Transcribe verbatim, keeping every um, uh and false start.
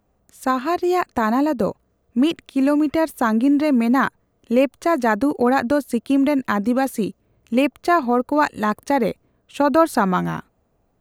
ᱥᱟᱦᱟᱨ ᱨᱮᱭᱟᱜ ᱛᱟᱱᱟᱞᱟ ᱫᱚ ᱢᱤᱫ ᱠᱤᱞᱳᱢᱤᱴᱟᱨ ᱥᱟᱹᱜᱤᱧ ᱨᱮ ᱢᱮᱱᱟᱜ ᱞᱮᱯᱪᱟ ᱡᱟᱹᱫᱩ ᱚᱲᱟᱜ ᱫᱚ ᱥᱤᱠᱤᱢ ᱨᱮᱱ ᱟᱹᱫᱤᱵᱟᱹᱥᱤ ᱞᱮᱯᱪᱟ ᱦᱚᱲ ᱠᱚᱣᱟᱜ ᱞᱟᱠᱪᱟᱨ ᱮ ᱥᱚᱫᱚᱨ ᱥᱟᱢᱟᱝᱼᱟ ᱾